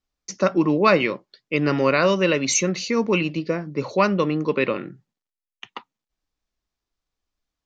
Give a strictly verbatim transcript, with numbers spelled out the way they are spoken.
uruguayo, enamorado de la visión geopolítica de Juan Domingo Perón.